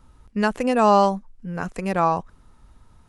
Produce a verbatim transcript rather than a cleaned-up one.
Nothing at all, nothing at all.